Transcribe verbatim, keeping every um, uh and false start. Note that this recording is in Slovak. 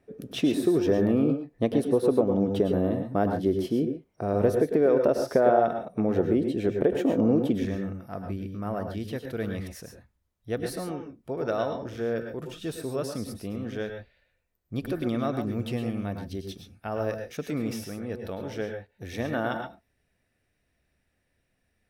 či sú ženy nejakým spôsobom nútené mať deti, respektíve otázka môže byť, že prečo nútiť ženu, aby mala dieťa, ktoré nechce. Ja by som povedal, že určite súhlasím s tým, že nikto by nemal byť nútený mať deti. Ale čo tým myslím je to, že žena